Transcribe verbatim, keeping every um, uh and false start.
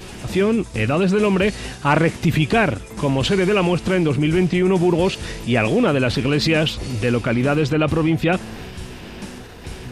Edades del Hombre a rectificar como sede de la muestra en dos mil veintiuno Burgos y alguna de las iglesias de localidades de la provincia